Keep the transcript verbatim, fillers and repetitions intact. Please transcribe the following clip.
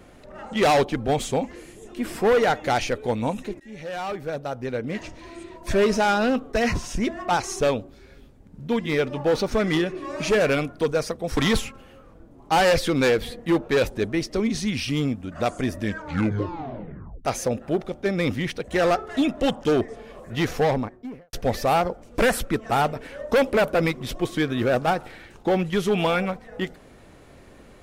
de alto e bom som, que foi a Caixa Econômica que real e verdadeiramente fez a antecipação do dinheiro do Bolsa Família, gerando toda essa confusão. Isso, Aécio Neves e o P S D B estão exigindo da presidente Dilma ação pública, tendo em vista que ela imputou de forma irresponsável, precipitada, completamente despossuída de verdade, como desumana e